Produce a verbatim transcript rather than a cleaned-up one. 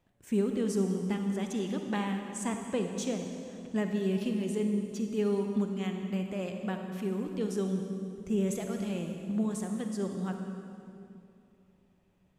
Phiếu tiêu dùng tăng giá trị gấp ba, sát bảy chuyển là vì khi người dân chi tiêu một nghìn đài tệ bằng phiếu tiêu dùng thì sẽ có thể mua sắm vật dụng hoặc